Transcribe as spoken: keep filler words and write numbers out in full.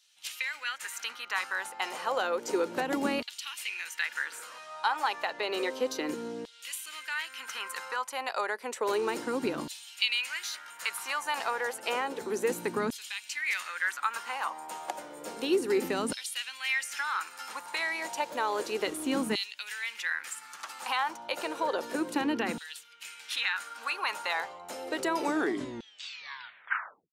Farewell to stinky diapers and hello to a better way of tossing those diapers. Unlike that bin in your kitchen, this little guy contains a built-in odor-controlling microbial. In English, it seals in odors and resists the growth of bacterial odors on the pail. These refills are seven layers strong, with barrier technology that seals in odor and germs. And it can hold a poop ton of diapers. Yeah, we went there. But don't worry.